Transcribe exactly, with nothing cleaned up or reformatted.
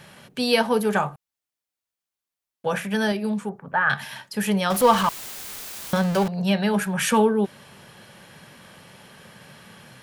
毕业后就找博士真的用处不大，就是你要做好，嗯，你都你也没有什么收入。